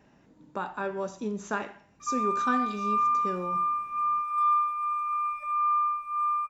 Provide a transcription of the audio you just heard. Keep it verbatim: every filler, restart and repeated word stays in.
but I was inside so you can't leave till